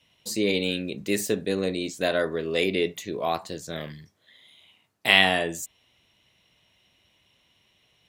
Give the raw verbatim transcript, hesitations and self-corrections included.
associating disabilities that are related to autism as